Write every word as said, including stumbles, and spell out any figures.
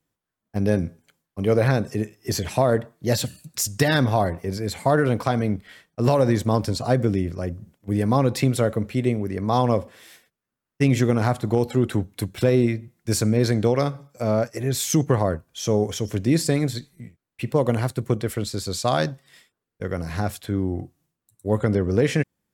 And then on the other hand, it, is it hard? Yes, it's damn hard. It's, it's harder than climbing a lot of these mountains, I believe. Like with the amount of teams that are competing, with the amount of things you're going to have to go through to to play this amazing Dota, uh, it is super hard. So so for these things, people are going to have to put differences aside. They're going to have to work on their relationship.